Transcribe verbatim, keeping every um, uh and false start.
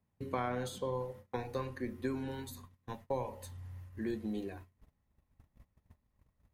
Par un sort pendant que deux monstres emportent Ludmilla.